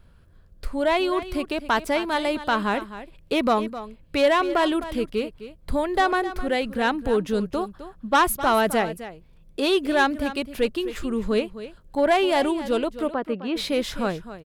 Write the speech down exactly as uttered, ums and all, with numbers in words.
থুরাইয়ুর থেকে পাচাইমালাই পাহাড় এবং পেরাম্বালুর থেকে থোন্ডামান্থুরাই গ্রাম পর্যন্ত বাস পাওয়া যায়। এই গ্রাম থেকে ট্রেকিং শুরু হয়ে কোরাইয়ারু জলপ্রপাতে গিয়ে শেষ হয়।